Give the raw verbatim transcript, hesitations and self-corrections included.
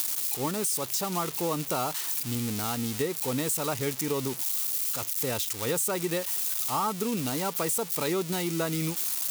ಕೋಣೆ ಸ್ವಚ್ಛ ಮಾಡ್ಕೋ ಅಂತ ನಿಂಗೆ ನಾನಿದೇ ಕೊನೆ ಸಲ ಹೇಳ್ತಿರೋದು. ಕತ್ತೆ ಅಷ್ಟು ವಯಸ್ಸಾಗಿದೆ, ಆದ್ರೂ ನಯಾ ಪೈಸ ಪ್ರಯೋಜ್ನ ಇಲ್ಲ ನೀನು.